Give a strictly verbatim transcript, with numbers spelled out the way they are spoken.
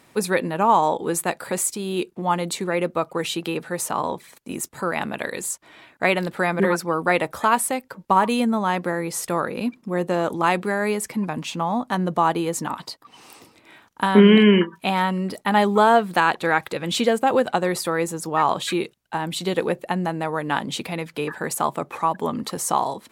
was written at all was that Christie wanted to write a book where she gave herself these parameters, right? And the parameters yeah. were write a classic body in the library story where the library is conventional and the body is not. Um, mm. And and I love that directive. And she does that with other stories as well. She um, she did it with And Then There Were None. She kind of gave herself a problem to solve.